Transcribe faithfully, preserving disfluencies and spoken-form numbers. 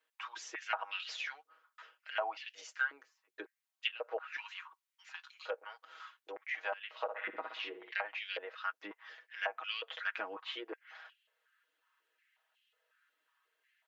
tous ces arts martiaux, là où ils se distinguent, c'est que tu es là pour survivre, en fait, concrètement. Donc tu vas aller frapper les parties génitales, tu vas aller frapper la glotte, la carotide.